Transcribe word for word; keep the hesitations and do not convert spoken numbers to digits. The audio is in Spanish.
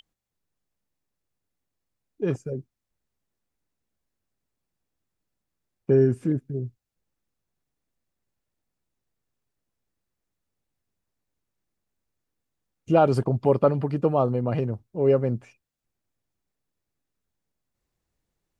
Exacto. Sí, sí, sí. Claro, se comportan un poquito más, me imagino, obviamente.